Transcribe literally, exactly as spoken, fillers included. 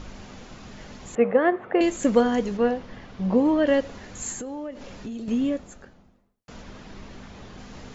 Цыганская свадьба, город, соль, Илецк.